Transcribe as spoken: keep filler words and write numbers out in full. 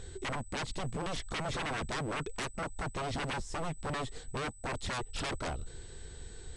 এবং পাঁচটি পুলিশ কমিশনারেটে মোট এক লক্ষ তেইশ হাজার সিভিক পুলিশ নিয়োগ করছে সরকার।